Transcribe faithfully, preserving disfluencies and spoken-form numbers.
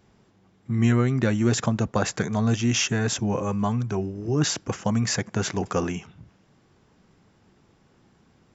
Mirroring their U S counterparts, technology shares were among the worst performing sectors locally.